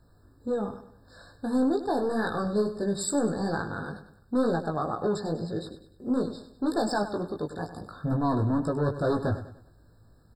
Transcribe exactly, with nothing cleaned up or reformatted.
Joo. No hei, miten nämä on liittynyt sun elämään? Millä tavalla uushenkisyys? Niin. Miten sä oot tullut tutuksi näiden kanssa? No mä olin monta vuotta itse